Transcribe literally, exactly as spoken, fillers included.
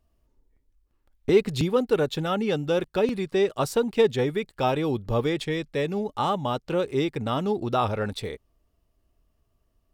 એક જીવંત રચનાની અંદર કઈ રીતે અસંખ્ય જૈવિક કાર્યો ઉદ્ભવે છે તેનું આ માત્ર એક નાનું ઉદાહરણ છે.